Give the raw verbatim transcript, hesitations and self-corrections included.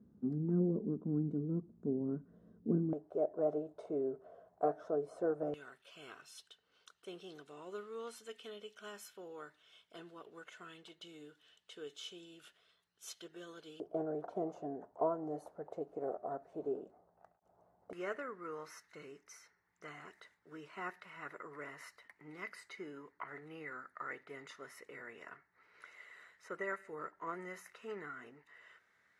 We know what we're going to look for when we get ready to actually survey our cast. Thinking of all the rules of the Kennedy Class four and what we're trying to do to achieve stability and retention on this particular R P D. The other rule states that we have to have a rest next to or near our edentulous area. So therefore, on this canine,